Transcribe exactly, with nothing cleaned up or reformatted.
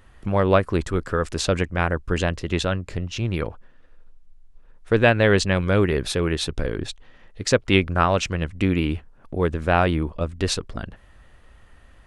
more likely to occur if the subject matter presented is uncongenial. For then there is no motive, so it is supposed, except the acknowledgement of duty or the value of discipline.